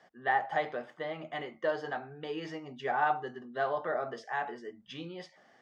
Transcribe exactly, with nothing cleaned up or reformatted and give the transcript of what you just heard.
that type of thing, and it does an amazing job. The developer of this app is a genius.